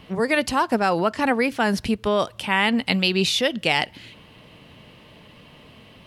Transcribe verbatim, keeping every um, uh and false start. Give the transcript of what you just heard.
we're going to talk about what kind of refunds people can and maybe should get